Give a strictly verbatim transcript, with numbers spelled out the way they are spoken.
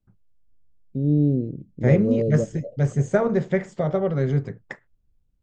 امم. ده فاهمني؟ ده ده بس بس الساوند افكتس تعتبر دايجيتك.